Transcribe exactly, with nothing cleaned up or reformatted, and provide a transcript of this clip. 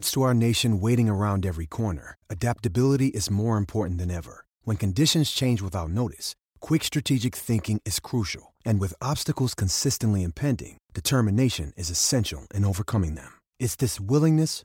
To our nation waiting around every corner, adaptability is more important than ever. When conditions change without notice, quick strategic thinking is crucial. And with obstacles consistently impending, determination is essential in overcoming them. It's this willingness,